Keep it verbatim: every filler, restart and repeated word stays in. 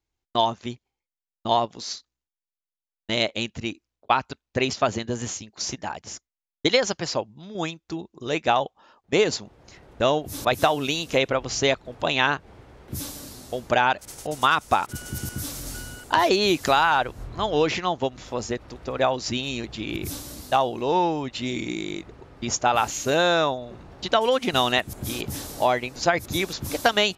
nove novos, né, entre quatro, três fazendas e cinco cidades. Beleza, pessoal? Muito legal mesmo. Então, vai estar o link aí para você acompanhar, comprar o mapa. Aí, claro, não, hoje não vamos fazer tutorialzinho de download, de instalação, de download não, né? De ordem dos arquivos, porque também